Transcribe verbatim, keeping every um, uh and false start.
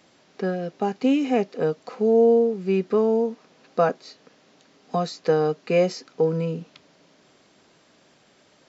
the party had A cool vibe but was the guests only